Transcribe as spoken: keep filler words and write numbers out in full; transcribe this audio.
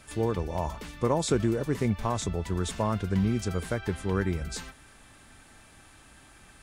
Florida law, but also do everything possible to respond to the needs of affected Floridians.